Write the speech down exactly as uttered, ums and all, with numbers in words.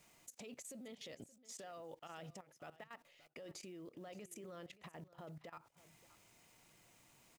take submissions. So uh, he talks about that. Go to legacy launchpad pub dot com.